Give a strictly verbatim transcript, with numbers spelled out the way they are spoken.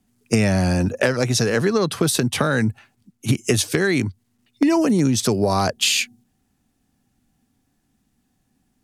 And like I said, every little twist and turn he, is very, you know, when you used to watch